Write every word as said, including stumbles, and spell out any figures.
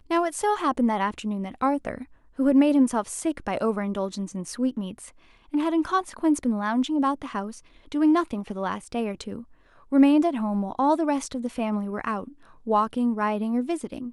Now it so happened that afternoon that Arthur, who had made himself sick by overindulgence in sweetmeats, and had in consequence been lounging about the house, doing nothing for the last day or two, remained at home while all the rest of the family were out, walking, riding, or visiting.